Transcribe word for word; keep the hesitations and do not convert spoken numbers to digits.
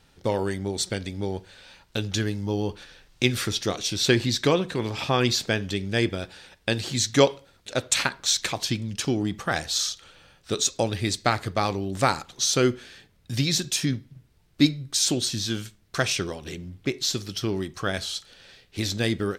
borrowing more, spending more, and doing more infrastructure. So he's got a kind of high-spending neighbour, and he's got a tax-cutting Tory press that's on his back about all that. So these are two big sources of pressure on him, bits of the Tory press, his neighbour